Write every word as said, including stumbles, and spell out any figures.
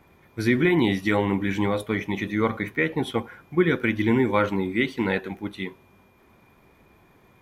В заявлении, сделанном Ближневосточной четверкой в пятницу, были определены важные вехи на этом пути.